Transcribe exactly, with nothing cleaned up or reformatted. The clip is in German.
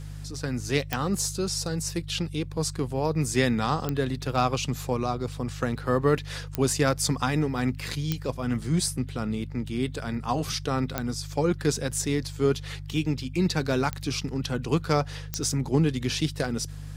Es ist ein sehr ernstes Science-Fiction-Epos geworden, sehr nah an der literarischen Vorlage von Frank Herbert, wo es ja zum einen um einen Krieg auf einem Wüstenplaneten geht, einen Aufstand eines Volkes erzählt wird gegen die intergalaktischen Unterdrücker. Es ist im Grunde die Geschichte eines